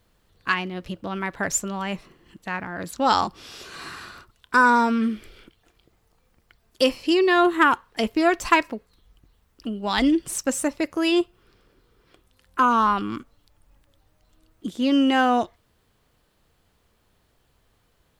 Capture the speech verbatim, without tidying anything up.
I know people in my personal life that are as well. Um, if you know how, if you're type one specifically, um, you know,